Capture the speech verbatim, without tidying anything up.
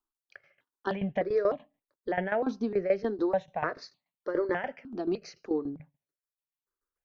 A l'interior, la nau es divideix en dues parts per un arc de mig punt.